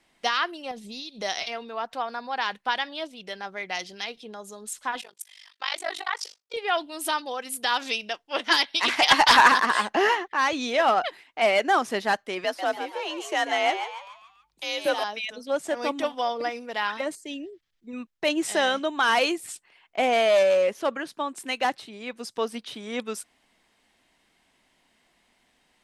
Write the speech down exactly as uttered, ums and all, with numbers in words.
da minha vida é o meu atual namorado, para a minha vida, na verdade, né, que nós vamos ficar juntos. Mas eu já tive alguns amores da vida por aí. Aí, ó. É, não, você já teve a sua vivência, né? Exato. Pelo menos você é muito tomou bom lembrar. Assim, pensando é. mais é, sobre os pontos negativos, positivos.